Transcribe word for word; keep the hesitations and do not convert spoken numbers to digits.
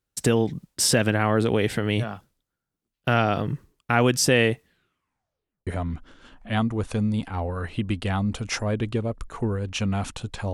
still seven hours away from me. Yeah. Um, I would say him, and within the hour he began to try to get up courage enough to tell